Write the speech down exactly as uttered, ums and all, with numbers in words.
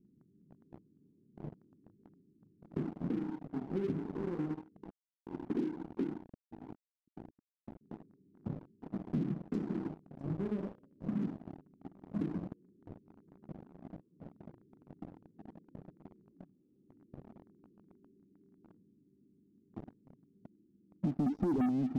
You can see the man